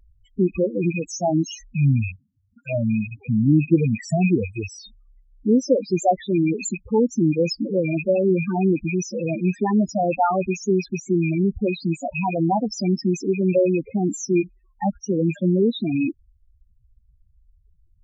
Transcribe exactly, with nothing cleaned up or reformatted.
speaker in the sense. Mm. Um, can you give an example of this? Research is actually supporting this uh, very highly because uh, inflammatory bowel disease, we see many patients that have a lot of symptoms even though you can't see actual inflammation.